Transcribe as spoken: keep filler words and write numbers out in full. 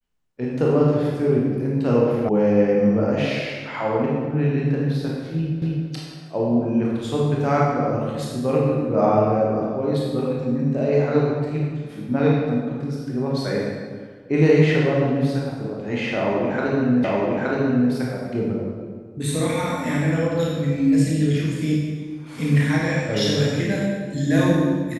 انت بقى تفترض انت لو في وما بقاش حواليك كل اللي انت نفسك فيه، او الاقتصاد بتاعك بقى رخيص لدرجة بقى, بقى كويس لدرجة ان انت اي حاجة بتيجي في دماغك انت ممكن تنزل تجيبها في ساعتها. ايه العيشة بقى اللي نفسك هتبقى تعيشها، او ايه الحاجة اللي او ايه الحاجة اللي نفسك هتجيبها؟ بصراحة يعني أنا برضك من الناس اللي بشوف إيه، إن حاجة ايوه. شبه كده لو